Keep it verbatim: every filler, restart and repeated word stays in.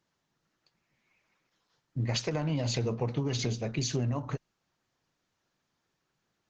Gaztelaniaz edo portugesez dakizuenok